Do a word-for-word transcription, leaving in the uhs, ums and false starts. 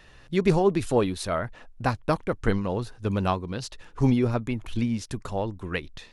You behold before you, sir, that Doctor Primrose, the monogamist, whom you have been pleased to call great.